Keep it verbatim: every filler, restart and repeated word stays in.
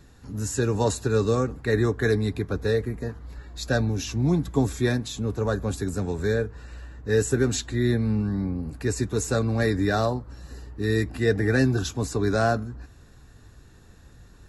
de ser o vosso treinador, quer eu, quer a minha equipa técnica. Estamos muito confiantes no trabalho que vamos ter que desenvolver. Sabemos que, que a situação não é ideal, que é de grande responsabilidade.